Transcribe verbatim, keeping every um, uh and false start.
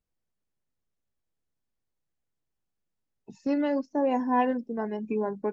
Sí me gusta viajar últimamente igual